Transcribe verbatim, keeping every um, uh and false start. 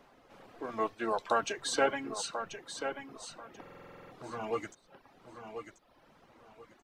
We're going to do our project settings. Project settings. We're going to look at. We're going to look at.